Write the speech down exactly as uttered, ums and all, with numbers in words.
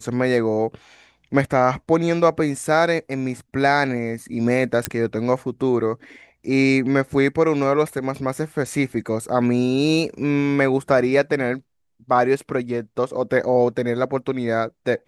Entonces me llegó, me estabas poniendo a pensar en, en mis planes y metas que yo tengo a futuro y me fui por uno de los temas más específicos. A mí mm, me gustaría tener varios proyectos o, te- o tener la oportunidad de